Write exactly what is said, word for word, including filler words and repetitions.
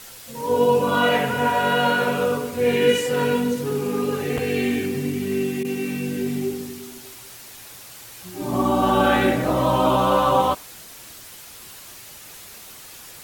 O my help, hasten to aid me. My God.